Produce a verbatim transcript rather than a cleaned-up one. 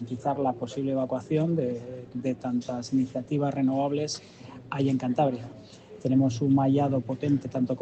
garantizar la posible evacuación de, de tantas iniciativas renovables hay en Cantabria. Tenemos un mallado potente tanto